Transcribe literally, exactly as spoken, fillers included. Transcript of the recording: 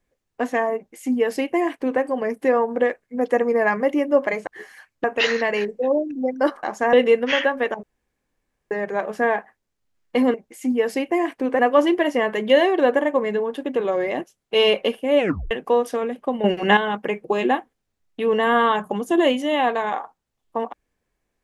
O sea, si yo soy tan astuta como este hombre, me terminarán metiendo presa. La terminaré yo vendiendo, o sea, vendiendo metanfetamina, de verdad. O sea, es un- si yo soy tan astuta, una cosa impresionante. Yo de verdad te recomiendo mucho que te lo veas. Eh, es que el Cold Soul es como una precuela y una, ¿cómo se le dice a la,